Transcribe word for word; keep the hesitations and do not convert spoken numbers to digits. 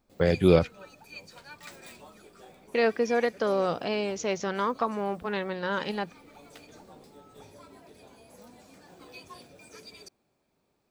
puede ayudar. Creo que sobre todo eh, es eso, ¿no? Como ponerme en la, en la